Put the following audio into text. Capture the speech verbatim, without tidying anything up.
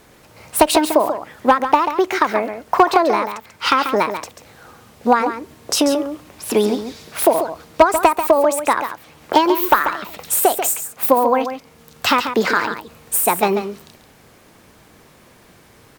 Section four. Rock back, recover, quarter left, half left. One, two, three, four. Ball step forward scuff. And five, six, forward, tap behind. Seven,